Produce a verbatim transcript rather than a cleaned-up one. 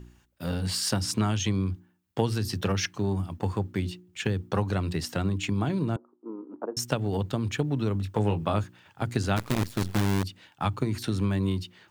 sa snažím pozrieť si trošku a pochopiť, čo je program tej strany, či majú na predstavu o tom, čo budú robiť po voľbách, aké zákony chcú zmeniť, ako ich chcú zmeniť,